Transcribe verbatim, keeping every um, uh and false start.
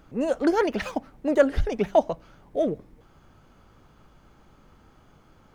เงื้อเลื่อนอีกแล้วมึงจะเลื่อนอีกแล้วโอ้